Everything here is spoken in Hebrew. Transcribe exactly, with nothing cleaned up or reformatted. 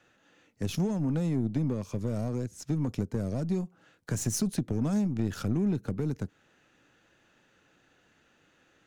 ישבו המוני יהודים ברחבי הארץ סביב מקלטי הרדיו, כססו ציפורניים ויחלו לקבל את ה...